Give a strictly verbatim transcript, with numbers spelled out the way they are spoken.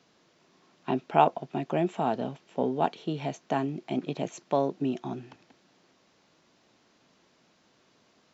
I'm proud of my grandfather for what he has done and it has spurred me on